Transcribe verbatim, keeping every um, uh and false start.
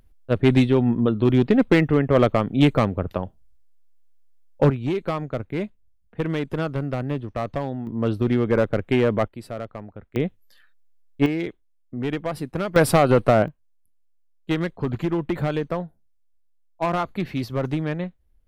सफेदी जो मजदूरी होती है ना, पेंट वेंट वाला काम, ये काम करता हूँ। और ये काम करके फिर मैं इतना धन धान्य जुटाता हूँ मजदूरी वगैरह करके या बाकी सारा काम करके कि मेरे पास इतना पैसा आ जाता है कि मैं खुद की रोटी खा लेता हूँ और आपकी फीस भर दी मैंने।